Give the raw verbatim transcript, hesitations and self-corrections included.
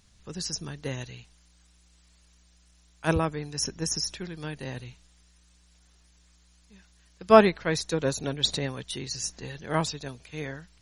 well, this is my daddy. I love him. This, this is truly my daddy. Yeah. The body of Christ still doesn't understand what Jesus did, or else they don't care.